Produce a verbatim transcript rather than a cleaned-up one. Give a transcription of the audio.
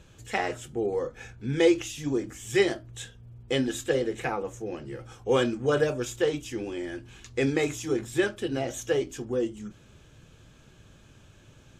tax board makes you exempt in the state of California or in whatever state you're in. It makes you exempt in that state to where you